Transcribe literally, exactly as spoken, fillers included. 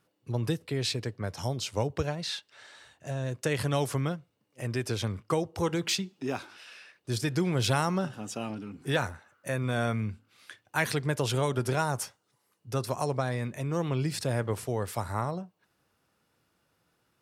Want dit keer zit ik met Hans Woperijs uh, tegenover me. En dit is een co-productie. Ja. Dus dit doen we samen. We gaan het samen doen. Ja, en um, eigenlijk met als rode draad dat we allebei een enorme liefde hebben voor verhalen.